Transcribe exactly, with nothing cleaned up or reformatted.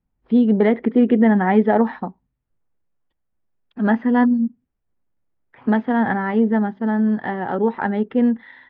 في بلاد كتير جدا انا عايزة اروحها. مثلا مثلا انا عايزة مثلا آه، اروح اماكن